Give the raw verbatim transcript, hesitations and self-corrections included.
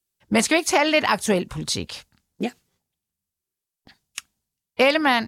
Men skal vi ikke tale lidt aktuel politik? Ja. Ellemann